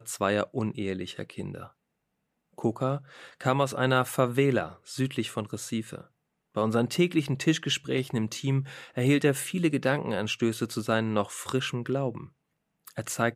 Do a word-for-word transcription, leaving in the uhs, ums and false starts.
zweier unehelicher Kinder. Coca kam aus einer Favela südlich von Recife. Bei unseren täglichen Tischgesprächen im Team erhielt er viele Gedankenanstöße zu seinem noch frischen Glauben. Er zeigte